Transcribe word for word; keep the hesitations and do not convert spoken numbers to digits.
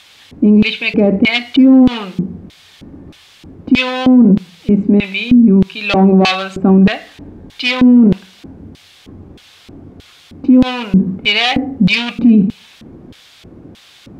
English में कहते हैं ट्यून, ट्यून, इसमें भी यू की लॉन्ग वावल साउंड है, ट्यून, ट्यून। फिर है ड्यूटी,